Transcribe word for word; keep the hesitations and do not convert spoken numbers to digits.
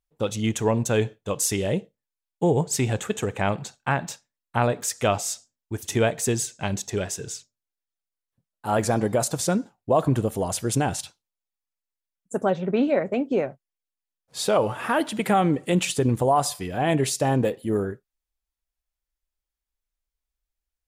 dot u toronto dot c a or see her Twitter account at alexgus with two X's and two S's. Alexandra Gustafson, welcome to the Philosopher's Nest. It's a pleasure to be here. Thank you. So, how did you become interested in philosophy? I understand that you were